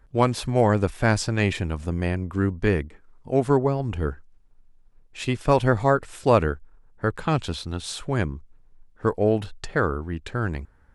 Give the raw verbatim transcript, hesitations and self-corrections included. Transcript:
Once more the fascination of the man grew big, overwhelmed her. She felt her heart flutter, her consciousness swim, her old terror returning.